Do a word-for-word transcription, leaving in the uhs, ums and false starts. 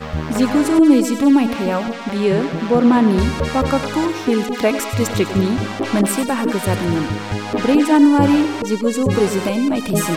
जिगुजौ नैजिद' मायथाइयाव बियो बर्मानि पाकक्कू हिल ट्रेक्त्स डिस्ट्रिक्टनि मोनसे बाहागो जादोंमोन, ब्रै जानुवारि जिगुजौ ब्रैजिदाइन मायथाइसिम।